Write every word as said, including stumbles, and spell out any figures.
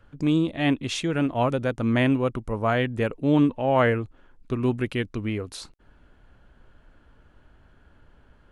me and issued an order that the men were to provide their own oil to lubricate the wheels.